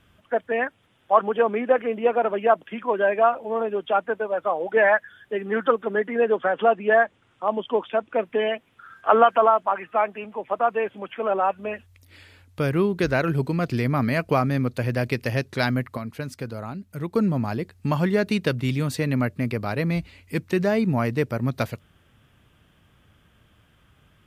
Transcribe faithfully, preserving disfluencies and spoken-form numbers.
करते हैं और मुझे उम्मीद है कि इंडिया का रवैया ठीक हो जाएगा। उन्होंने जो चाहते थे वैसा हो गया है। एक न्यूट्रल कमेटी ने जो फैसला दिया है हम उसको एक्सेप्ट करते हैं। अल्लाह ताला पाकिस्तान टीम को फतह दे इस मुश्किल हालात में। पेरू के दारुल हुकूमत लेमा में अक़वाम मुत्तहिदा के तहत क्लाइमेट कॉन्फ्रेंस के दौरान रुकन ममालिक माहौलियाती तब्दीलियों से निमटने के बारे में इब्तिदाई मुआहदे पर मुत्तफ़िक़।